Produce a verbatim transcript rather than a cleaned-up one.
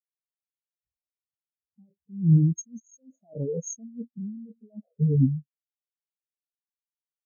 Относиться хорошему или плохому.